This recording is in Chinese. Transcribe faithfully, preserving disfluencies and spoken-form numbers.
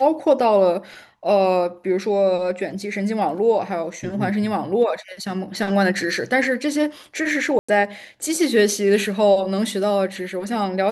包括到了呃，比如说卷积神经网络，还有循环神经嗯嗯网络这些相目相关的知识。但是这些知识是我在机器学习的时候能学到的知识。我想了